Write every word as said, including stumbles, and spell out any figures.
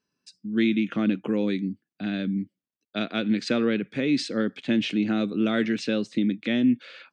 really kind of growing um, at an accelerated pace, or potentially have a larger sales team again?